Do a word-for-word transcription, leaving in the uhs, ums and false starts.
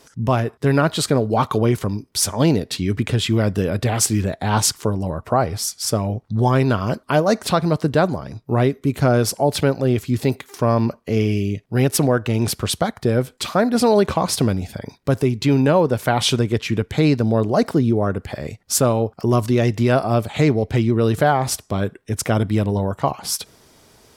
but they're not just going to walk away from selling it to you because you had the audacity to ask for a lower price. So why not? I like talking about the deadline, right? Because ultimately, if you think from a ransomware gang's perspective, time doesn't really cost them anything, but they do know the faster they get you to pay, the more likely you are to pay. So I love the idea of, hey, we'll pay you really fast, but it's got to be at a lower cost.